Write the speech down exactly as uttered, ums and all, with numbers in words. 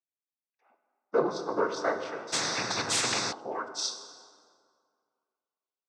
Those other sections, ports.